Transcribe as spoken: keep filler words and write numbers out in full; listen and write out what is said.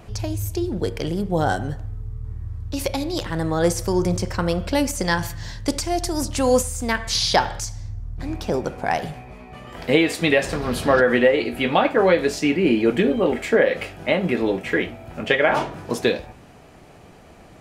Tasty wiggly worm. If any animal is fooled into coming close enough, the turtle's jaws snap shut and kill the prey. Hey, it's me, Destin from Smarter Every Day. If you microwave a C D, you'll do a little trick and get a little treat. Wanna check it out? Let's do it.